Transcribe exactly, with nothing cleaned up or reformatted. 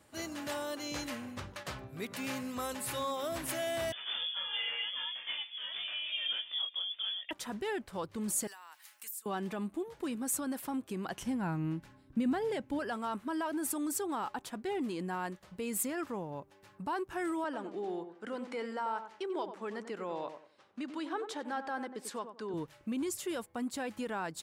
Chabel tho tum sela tichuan rampum pui ma sona famkim athlengang mimal le po langa malak na zongzonga a chabel ni nan bezel ro ban pharwa lang u rontella imo phorna ti ro mi pui ham chhana ta na pichuak tu Ministry of Panchayati Raj